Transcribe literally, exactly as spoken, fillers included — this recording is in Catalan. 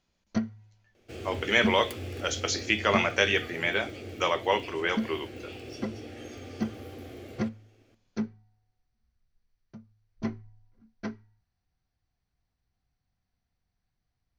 El primer bloc especifica la matèria primera de la qual prové el producte.